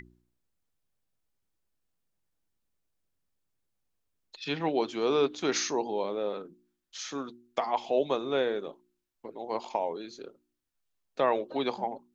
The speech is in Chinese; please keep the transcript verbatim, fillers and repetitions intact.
其实我觉得最适合的是打豪门类的，可能会好一些。但是我估计好。